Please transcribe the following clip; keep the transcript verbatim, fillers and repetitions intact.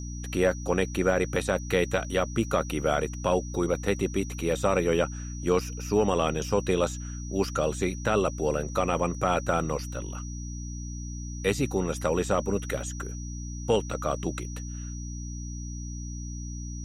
Pitkiä konekivääripesäkkeitä ja pikakiväärit paukkuivat heti pitkiä sarjoja, jos suomalainen sotilas uskalsi tällä puolen kanavan päätään nostella. Esikunnasta oli saapunut käsky. Polttakaa tukit.